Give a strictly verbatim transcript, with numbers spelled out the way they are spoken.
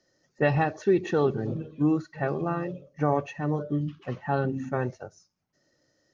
They had three children: Ruth Caroline, George Hamilton, and Helen Frances.